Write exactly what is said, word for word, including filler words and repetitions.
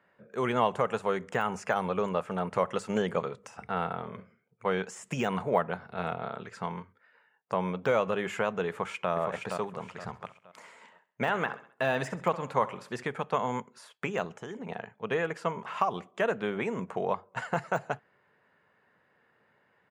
Original Turtles var ju ganska annorlunda från den Turtles som ni gav ut. Uh, var ju stenhård. Uh, liksom. De dödade ju Shredder i första, första episoden första, till exempel. Första. Men, men uh, vi ska inte prata om Turtles. Vi ska ju prata om speltidningar. Och det liksom halkade du in på.